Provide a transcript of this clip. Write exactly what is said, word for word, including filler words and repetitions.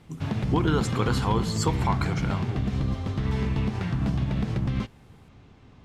wurde das Gotteshaus zur Pfarrkirche erhoben.